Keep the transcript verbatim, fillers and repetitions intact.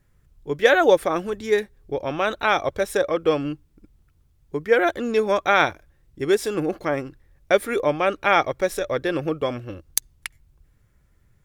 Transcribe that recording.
Obiara wɔ fa ahodie wɔ ɔman a ɔpɛ sɛ ɔdɔm. Obiara nni hɔ a yebesi ne ho kwan afiri ɔman a ɔpɛ sɛ ɔde ne ho dɔm ho.